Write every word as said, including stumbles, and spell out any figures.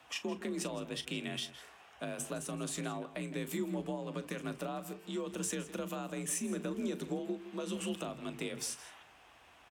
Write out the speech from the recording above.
com a camisola das esquinas. A seleção nacional ainda viu uma bola bater na trave e outra ser travada em cima da linha de golo, mas o resultado manteve-se.